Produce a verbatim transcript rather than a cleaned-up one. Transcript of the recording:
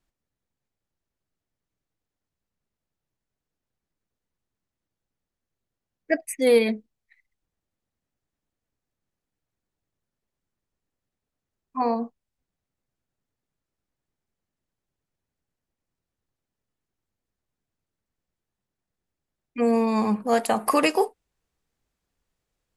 그치. 어, 음, 맞아. 그리고